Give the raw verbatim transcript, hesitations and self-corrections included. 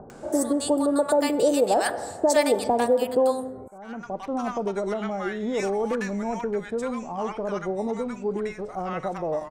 Hindi ko naman kaibigan, di ba? Siya pagkirto. കാരണം പത്ത് നാൽപ്പത് കൊല്ലമായി ഈ റോഡ് മുന്നോട്ട് വെച്ചതും ആൾക്കാർ പോകുന്നതും കൂടി ആണ് സംഭവം.